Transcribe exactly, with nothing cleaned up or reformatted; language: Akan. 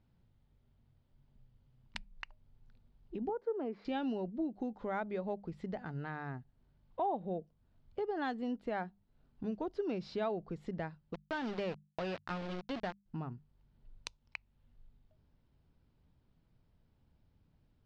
Ibotum afia mu buku krabia ho kwesida ana. Oho, ebe na zintia, munkotu mehia wo kwesida. Osande oye anwudida mam.